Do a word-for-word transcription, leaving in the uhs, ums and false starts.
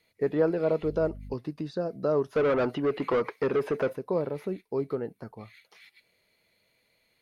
Herrialde garatuetan, otitisa da haurtzaroan antibiotikoak errezetatzeko arrazoi ohikoenetakoa.